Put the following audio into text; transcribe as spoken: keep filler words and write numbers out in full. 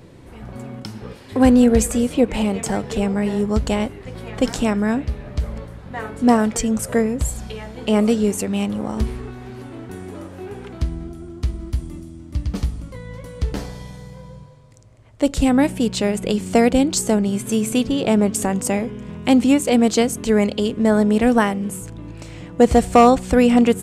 When you receive your pan tilt camera, you will get the camera, mounting screws, and a user manual. The camera features a third inch Sony C C D image sensor and views images through an eight millimeter lens with a full three hundred